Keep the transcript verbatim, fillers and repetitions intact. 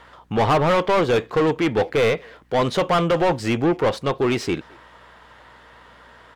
মহাভাৰতৰ যক্ষৰূপী বকে পঞ্চপাণ্ডৱক যিবোৰ প্ৰশ্ন কৰিছিল